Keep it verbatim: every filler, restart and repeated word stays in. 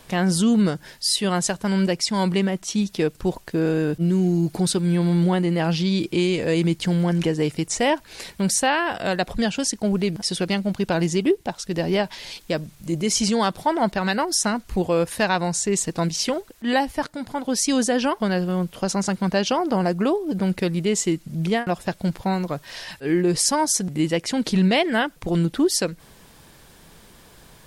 qu'un zoom sur un certain nombre d'actions emblématiques pour que nous consommions moins d'énergie et euh, émettions moins de gaz à effet de serre. Donc ça, euh, la première chose, c'est qu'on voulait que ce soit bien compris par les élus, parce que derrière, il y a des décisions à prendre en permanence hein, pour euh, faire avancer cette ambition. La faire comprendre aussi aux agents. On a trois cent cinquante agents dans l'agglo, donc euh, l'idée, c'est bien leur faire comprendre le sens des actions qu'ils mènent hein, pour nous tous.